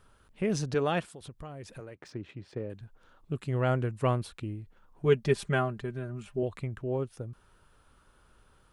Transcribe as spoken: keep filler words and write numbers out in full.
"Here's a delightful surprise, Alexei," she said, looking around at Vronsky, who had dismounted and was walking towards them.